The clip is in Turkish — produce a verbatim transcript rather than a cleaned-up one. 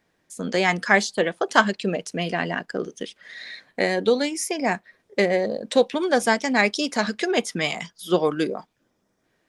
aslında. Yani karşı tarafa tahakküm etmeyle alakalıdır. Eee, dolayısıyla, eee, toplum da zaten erkeği tahakküm etmeye zorluyor.